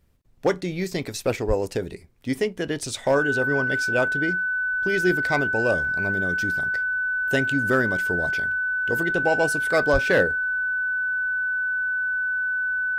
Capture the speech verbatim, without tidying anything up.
What do you think of special relativity? Do you think that it's as hard as everyone makes it out to be? Please leave a comment below and let me know what you think. Thank you very much for watching. Don't forget to blah blah subscribe blah share.